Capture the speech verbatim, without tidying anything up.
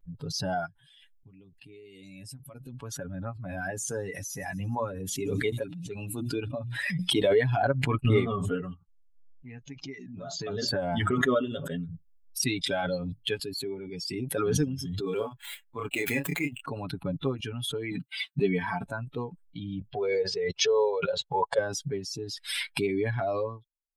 O sea, por lo que en esa parte, pues al menos me da ese, ese ánimo de decir, ok, tal vez en un futuro quiera viajar, No, porque no, pero fíjate que, no va- sé, o vale, sea, yo creo que vale la pena. sí, claro, yo estoy seguro que sí, tal Sí, vez en sí, un sí. futuro, porque fíjate que, como te cuento, yo no soy de viajar tanto y pues de hecho las pocas veces que he viajado,